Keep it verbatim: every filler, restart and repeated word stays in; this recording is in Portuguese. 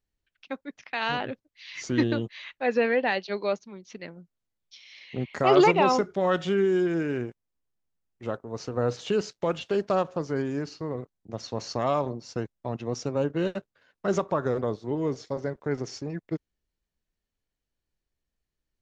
que é muito caro. Sim. Mas é verdade, eu gosto muito de cinema. Em Mas casa você legal. pode, já que você vai assistir, você pode tentar fazer isso na sua sala, não sei onde você vai ver, mas apagando as luzes, fazendo coisa simples.